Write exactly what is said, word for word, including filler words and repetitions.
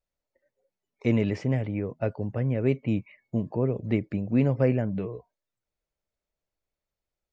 En el escenario acompaña a Betty un coro de pingüinos bailando.